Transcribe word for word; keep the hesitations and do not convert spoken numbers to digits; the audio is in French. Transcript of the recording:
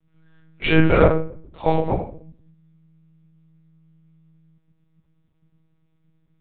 J'ai trente ans.